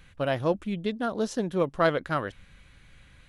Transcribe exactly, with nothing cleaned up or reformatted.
but I hope you did not listen to a private conversation.